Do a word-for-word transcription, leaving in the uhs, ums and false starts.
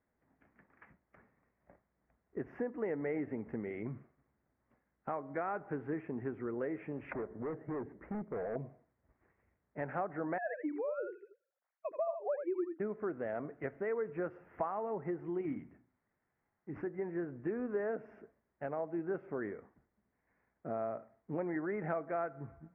It's simply amazing to me how God positioned his relationship with his people and how dramatic he was about what he would do for them if they would just follow his lead. He said, you know, just do this and I'll do this for you. Uh, when we read how God